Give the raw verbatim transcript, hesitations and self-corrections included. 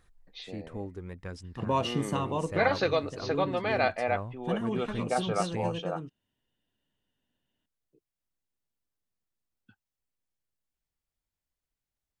She told him a dozen times. arbaعشرين ساعة برضه. Però secondo, secondo me era, era più, فأنا più أول حاجة قلت efficace لهم la كذا كذا suocera. كذا.